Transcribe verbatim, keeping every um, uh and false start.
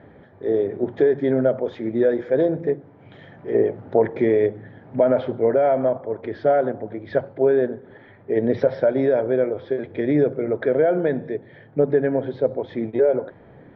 Eh, ustedes tienen una posibilidad diferente, eh, porque van a su programa, porque salen, porque quizás pueden en esas salidas ver a los seres queridos, pero los que realmente no tenemos esa posibilidad, los que